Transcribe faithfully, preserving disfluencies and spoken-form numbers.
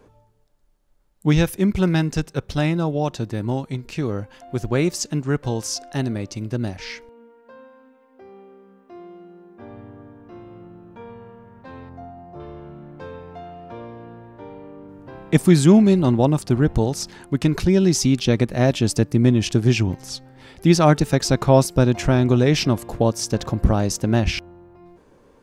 We have implemented a planar water demo in Cure with waves and ripples animating the mesh. If we zoom in on one of the ripples, we can clearly see jagged edges that diminish the visuals. These artifacts are caused by the triangulation of quads that comprise the mesh.